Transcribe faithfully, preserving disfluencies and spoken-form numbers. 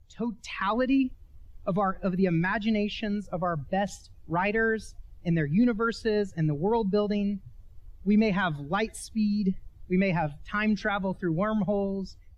totality of our of the imaginations of our best writers and their universes and the world building. We may have light speed. We may have time travel through wormholes.